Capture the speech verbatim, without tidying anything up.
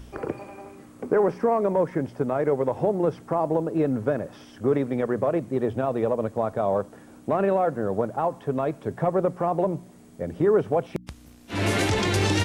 There were strong emotions tonight over the homeless problem in Venice. Good evening, everybody. It is now the eleven o'clock hour. Lonnie Lardner went out tonight to cover the problem, and here is what she